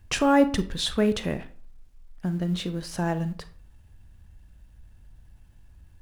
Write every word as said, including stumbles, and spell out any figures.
tried to persuade her, and then she was silent.